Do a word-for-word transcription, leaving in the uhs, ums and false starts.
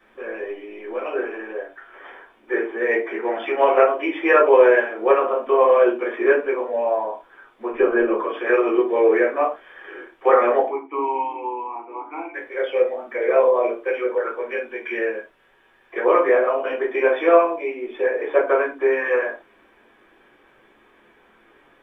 Eh, y bueno, desde, desde que conocimos la noticia, pues bueno, tanto el presidente como muchos de los consejeros del grupo de gobierno, pues nos hemos puesto a trabajar. En este caso hemos encargado a los técnicos correspondientes que, que bueno, que hagan una investigación y se, exactamente